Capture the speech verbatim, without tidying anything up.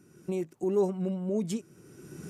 Ini uluh memuji